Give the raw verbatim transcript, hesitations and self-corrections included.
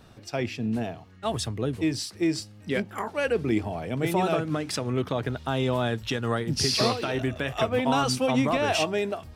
Expectation now. Oh, it's unbelievable. Is is yeah. incredibly high. I mean, if you I know, don't make someone look like an A I generated picture oh, of David Beckham, I mean, that's I'm, what I'm you rubbish. get. I mean,